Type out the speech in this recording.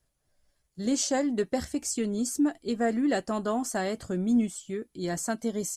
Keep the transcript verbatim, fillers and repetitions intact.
L'échelle de perfectionnisme évalue la tendance à être minutieux et à s'intéresser